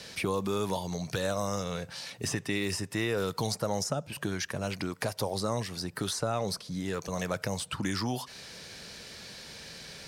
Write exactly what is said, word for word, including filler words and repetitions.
puis oh, bah, voir mon père. Hein, et c'était, c'était constamment ça, puisque jusqu'à l'âge de quatorze ans, je faisais que ça. On skiait pendant les vacances tous les jours.